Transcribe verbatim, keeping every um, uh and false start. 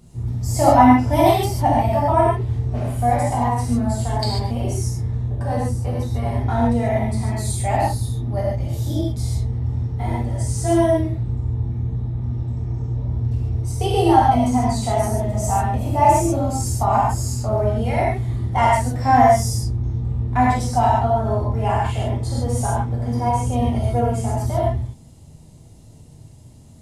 So I'm planning to put makeup on, but first I have to moisturize my face because it's been under intense stress with the heat and the sun. Speaking of intense stress under the sun, if you guys see little spots over here, that's because I just got a little reaction to the sun because my skin is really sensitive.